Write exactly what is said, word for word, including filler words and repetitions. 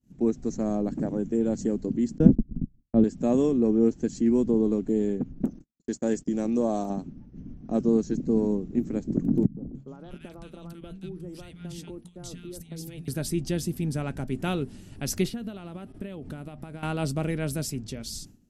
puestos a las carreteras y autopistas, al Estado, lo veo excesivo todo lo que se està destinando a, a todos estos infraestructuras. Des de Sitges i fins a la capital es queixa de l'elevat preu que ha de pagar a les barreres de Sitges.